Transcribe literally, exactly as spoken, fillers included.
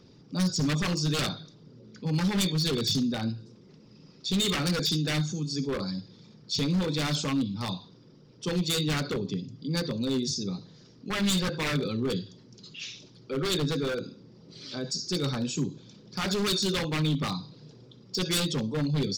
那怎么放资料？我们后面不是有个清单，请你把那个清单复制过来，前后加双引号，中间加逗点，应该懂那个意思吧？外面再包一个 array，array 的这个呃这个函数，它就会自动帮你把这边总共会有